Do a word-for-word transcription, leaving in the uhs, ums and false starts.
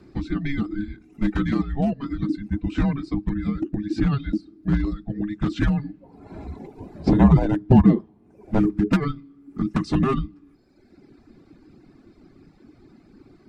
y amigas de, de Caridad de Gómez, de las instituciones, autoridades policiales, medios de comunicación, señora directora del hospital, del personal